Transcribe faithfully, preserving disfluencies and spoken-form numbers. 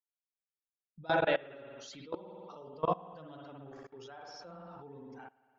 Va rebre de Posidó el do de metamorfosar-se a voluntat.